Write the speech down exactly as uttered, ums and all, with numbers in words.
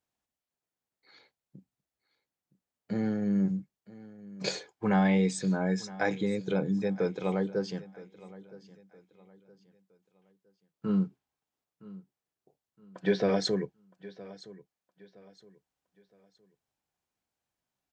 Mm, una vez, una vez, alguien entró, intentó entrar a la habitación. Mm, yo estaba solo.